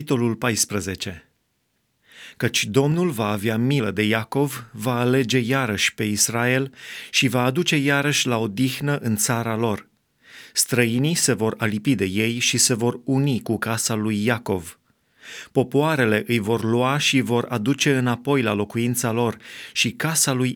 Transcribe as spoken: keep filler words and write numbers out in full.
Capitolul paisprezece. Căci Domnul va avea milă de Iacov, va alege iarăși pe Israel și va aduce iarăși la odihnă în țara lor. Străinii se vor alipi de ei și se vor uni cu casa lui Iacov. Popoarele îi vor lua și vor aduce înapoi la locuința lor și casa lui